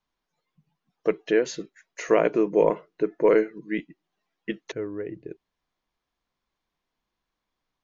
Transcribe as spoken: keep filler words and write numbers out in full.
But there's a tribal war, the boy reiterated.